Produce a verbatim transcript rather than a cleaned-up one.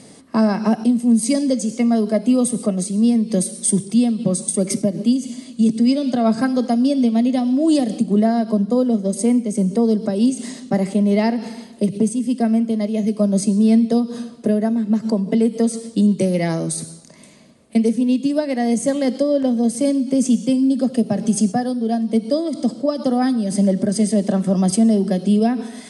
a, a, en función del sistema educativo sus conocimientos, sus tiempos, su expertise, y estuvieron trabajando también de manera muy articulada con todos los docentes en todo el país para generar específicamente en áreas de conocimiento programas más completos e integrados. En definitiva, agradecerle a todos los docentes y técnicos que participaron durante todos estos cuatro años en el proceso de transformación educativa